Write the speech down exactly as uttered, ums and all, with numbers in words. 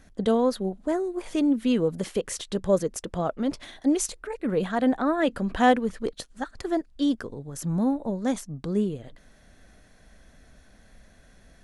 The doors were well within view of the fixed deposits department, and Mister Gregory had an eye compared with which that of an eagle was more or less bleared.